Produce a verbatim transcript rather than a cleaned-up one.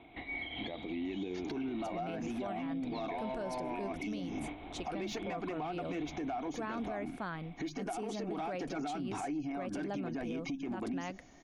beforehand, composed of cooked meat, chicken, pork or veal, ground very fine, and seasoned with grated cheese, grated lemon peel, nutmeg,